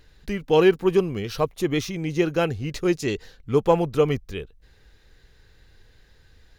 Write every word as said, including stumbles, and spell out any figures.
প্রযুক্তির পরের প্রজন্মে সবচেয়ে বেশি নিজের গান হিট হয়েছে লোপামুদ্রা মিত্রের